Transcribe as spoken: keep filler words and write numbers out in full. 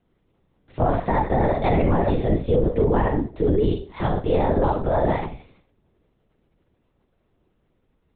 For starters, everyone is assumed to want to lead healthier, longer lives.